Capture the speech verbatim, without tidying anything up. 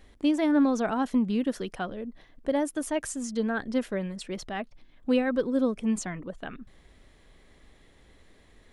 These animals are often beautifully colored, but as the sexes do not differ in this respect, we are but little concerned with them.